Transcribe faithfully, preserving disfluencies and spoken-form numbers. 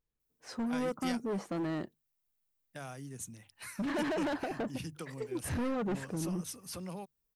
そういあ、いういや、感じでしたね。いや、いいですね。いいと思います。そうですもう、そ、かね。そ、その方